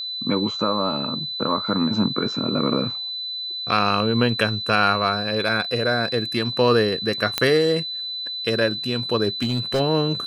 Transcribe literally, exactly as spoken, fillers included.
me gustaba trabajar en esa empresa, la verdad. A mí me encantaba. Era, era el tiempo de, de café, era el tiempo de ping pong,